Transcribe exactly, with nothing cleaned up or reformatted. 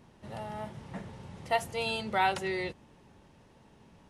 Uh, testing, browsers.